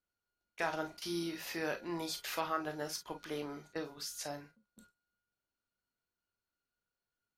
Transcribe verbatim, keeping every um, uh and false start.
Garantie für nicht vorhandenes Problembewusstsein.